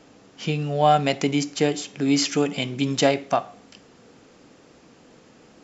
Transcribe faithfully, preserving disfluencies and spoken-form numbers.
Hinghwa Methodist Church Lewis Road and Binjai Park